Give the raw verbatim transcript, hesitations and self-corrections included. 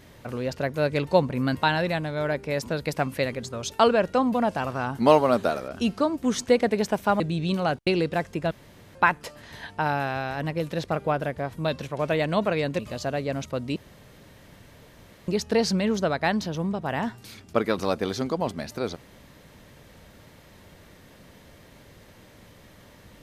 I es tracta que el comprin. Aniran a veure què estan fent aquests dos. Albert Tom, bona tarda. Molt bona tarda. I com vostè, que té aquesta fama vivint a la tele pràcticament pat en aquell tres per quatre, que tres per quatre ja no, perquè ja en té, que ara ja no es pot dir, tingués tres mesos de vacances, on va parar? Perquè els de la tele són com els mestres.